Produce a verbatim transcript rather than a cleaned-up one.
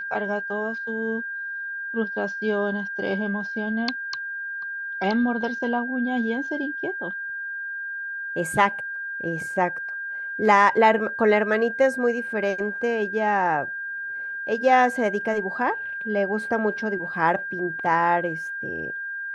carga toda su frustración, estrés, emociones en morderse las uñas y en ser inquieto. Exacto, exacto. La, la herma- con la hermanita es muy diferente. Ella, ella se dedica a dibujar, le gusta mucho dibujar, pintar, este,